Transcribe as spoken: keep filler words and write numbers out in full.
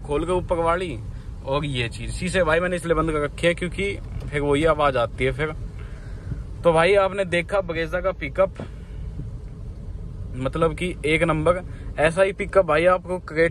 खोल के ऊपर वाली और ये चीज शीशे भाई मैंने इसलिए बंद कर रखी है क्योंकि फिर वही आवाज आती है फिर। तो भाई आपने देखा ब्रेजा का पिकअप, मतलब कि एक नंबर। ऐसा ही पिकअप भाई आपको